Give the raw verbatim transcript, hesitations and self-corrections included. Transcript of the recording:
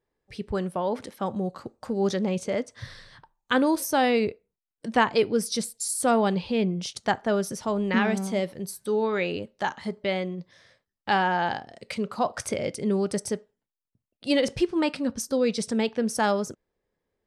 people involved. It felt more co- coordinated. And also that it was just so unhinged, that there was this whole narrative mm. and story that had been uh, concocted in order to, you know, it's people making up a story just to make themselves